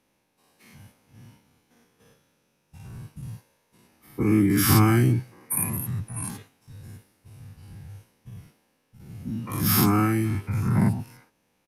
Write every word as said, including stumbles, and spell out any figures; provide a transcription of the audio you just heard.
Okay, fine. Fine.